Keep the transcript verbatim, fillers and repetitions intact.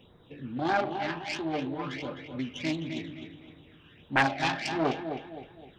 My actual worship be changing. My actual